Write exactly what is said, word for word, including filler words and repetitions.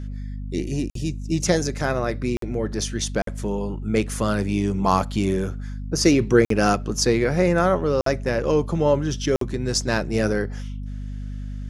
he he he tends to kind of like be more disrespectful, make fun of you, mock you. Let's say you bring it up. Let's say you go, hey, no, I don't really like that. Oh, come on, I'm just joking, this, and that, and the other.